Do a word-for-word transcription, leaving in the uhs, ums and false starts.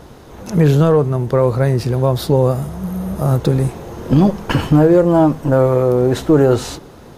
международным правоохранителям. Вам слово, Анатолий. Ну, наверное, история с